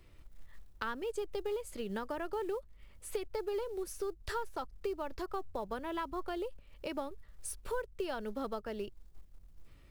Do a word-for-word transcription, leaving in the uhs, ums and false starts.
ଆମେ ଯେତେବେଳେ ଶ୍ରୀନଗର ଗଲୁ, ସେତେବେଳେ ମୁଁ ଶୁଦ୍ଧ ଶକ୍ତିବର୍ଦ୍ଧକ ପବନ ଲାଭ କଲି ଏବଂ ସ୍ଫୁର୍ତ୍ତି ଅନୁଭବ କଲି।